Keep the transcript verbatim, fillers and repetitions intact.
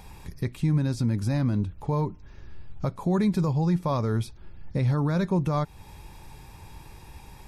Ecumenism Examined, quote, according to the Holy Fathers, a heretical doctrine